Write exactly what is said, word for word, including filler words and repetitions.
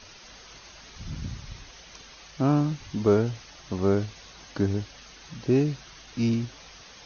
А, Б, В, Г, Д, И.